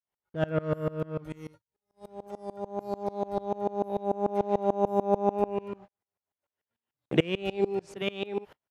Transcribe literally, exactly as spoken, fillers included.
करोमि ह्रीं श्रीं